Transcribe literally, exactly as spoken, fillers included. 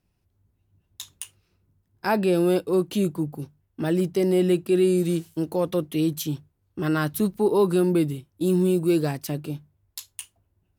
A ga-enwe oke ikuku malite n'elekere iri nke ụtụtụ echi mana tupu oge mgbede ihu igwe ga-achake.